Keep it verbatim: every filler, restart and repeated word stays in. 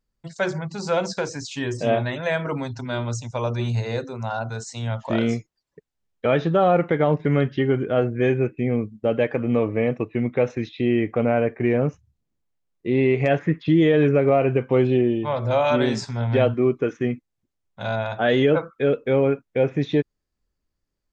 Faz muitos anos que eu assisti, assim, eu É, nem lembro muito mesmo, assim, falar do enredo, nada, assim, ó, quase. sim. Eu acho da hora pegar um filme antigo, às vezes, assim, uns da década de noventa, o filme que eu assisti quando eu era criança, e reassistir eles agora, depois de, Pô, da hora de, isso mesmo, de hein? adulto, assim. É, Aí eu, eu, eu, eu assisti